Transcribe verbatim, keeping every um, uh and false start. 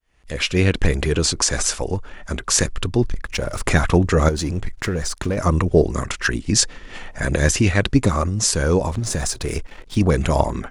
Ashley had painted a successful and acceptable picture of cattle drowsing picturesquely under walnut trees, and as he had begun, so of necessity he went on.